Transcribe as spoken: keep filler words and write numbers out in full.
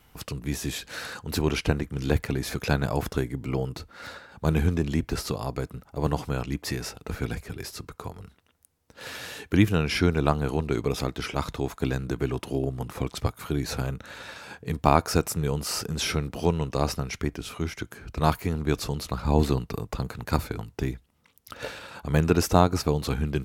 und wie sich, und sie wurde ständig mit Leckerlis für kleine Aufträge belohnt. Meine Hündin liebt es zu arbeiten, aber noch mehr liebt sie es, dafür Leckerlis zu bekommen. Wir liefen eine schöne lange Runde über das alte Schlachthofgelände, Velodrom und Volkspark Friedrichshain. Im Park setzten wir uns ins Schönbrunn und aßen ein spätes Frühstück. Danach gingen wir zu uns nach Hause und tranken Kaffee und Tee. Am Ende des Tages war unsere Hündin